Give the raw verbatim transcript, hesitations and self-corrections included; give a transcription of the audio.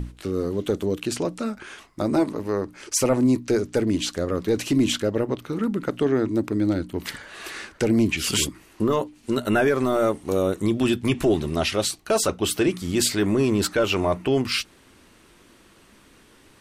вот эта вот кислота, она сравнит термическая обработка. Это химическая обработка рыбы, которая напоминает вот термическую. Ну, наверное, не будет неполным наш рассказ о Коста-Рике, если мы не скажем о том, что